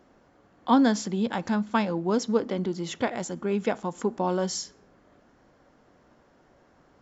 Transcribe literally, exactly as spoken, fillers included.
Honestly, I can't find a worse word than to describe as a graveyard for footballers.